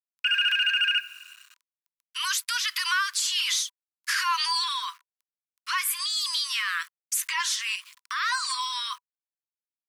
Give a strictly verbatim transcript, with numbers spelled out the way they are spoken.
Ну что же ты молчишь, хамло? Возьми меня, скажи «Алло».